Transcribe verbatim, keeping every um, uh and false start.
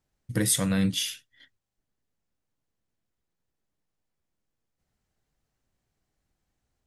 Impressionante.